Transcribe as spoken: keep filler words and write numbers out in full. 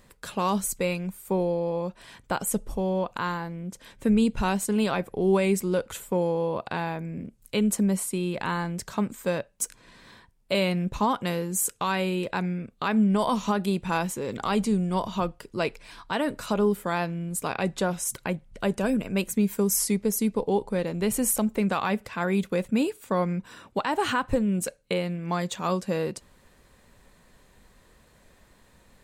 clasping for that support. And for me personally, I've always looked for um, intimacy and comfort in partners. I am I'm not a huggy person. I do not hug, like I don't cuddle friends. Like I just I I don't. It makes me feel super super awkward, and this is something that I've carried with me from whatever happened in my childhood.